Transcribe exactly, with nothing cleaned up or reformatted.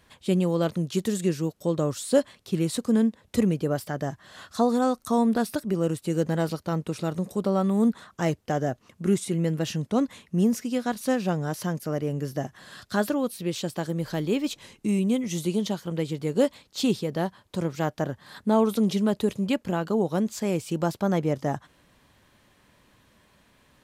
және олардың жети жүзгө жуық колдоочусу келесі күнүн түрмөдө баштады. Халыкаралык каамдастык Беларустегі наразылык танытуучулардын куудалануун айыптады. Брюссель менен Вашингтон Минскиге каршы жаңа санкциялар энгизди. Казыр отуз беш жаштагы Михалевич үйүнөн жүздөгөн шакырымдай жердеги Чехияда туруп жатыр. Наурыздын жыйырма төртүндө Прага оган саясий баспана берди.